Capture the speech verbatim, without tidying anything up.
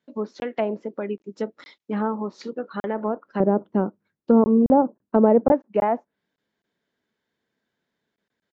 hostel time से पड़ी थी, जब यहाँ हॉस्टल का खाना बहुत खराब था, तो हम ना हमारे पास गैस